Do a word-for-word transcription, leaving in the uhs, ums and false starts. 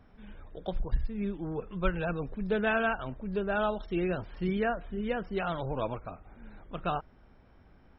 وقفك سيدي وبرنامج كده لا لا أن كده لا لا وقت يجان سيا سيا سيا أنا هو مركا مركا